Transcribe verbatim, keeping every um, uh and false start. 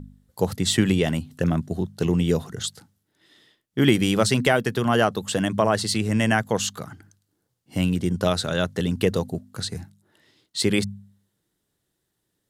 kohti syliäni tämän puhuttelun johdosta. Yliviivasin käytetyn ajatuksen, en palaisi siihen enää koskaan. Hengitin taas ja ajattelin ketokukkasia. Siris